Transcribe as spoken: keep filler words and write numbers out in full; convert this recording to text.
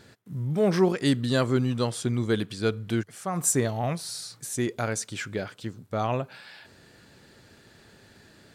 Bonjour et bienvenue dans ce nouvel épisode de Fin de séance. C'est Areski Sugar qui vous parle.